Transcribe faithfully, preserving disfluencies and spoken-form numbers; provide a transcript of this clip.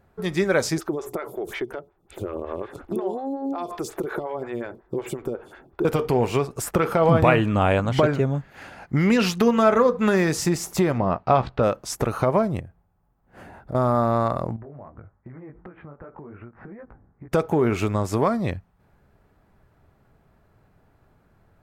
День российского страховщика. Так. Ну, автострахование, в общем-то, это тоже страхование. Больная наша Боль... тема. Международная система автострахования. А, бумага имеет точно такой же цвет и такое же название.